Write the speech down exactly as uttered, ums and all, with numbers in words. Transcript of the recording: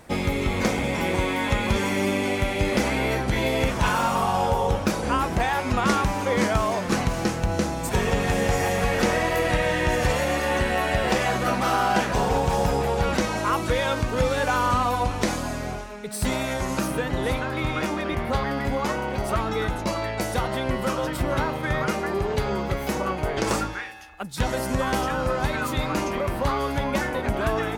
Our job is now writing, performing and enduring.